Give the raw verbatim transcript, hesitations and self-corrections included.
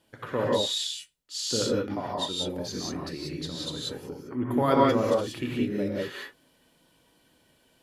across certain parts of Office and I T and so on and so forth. Require the device to keep being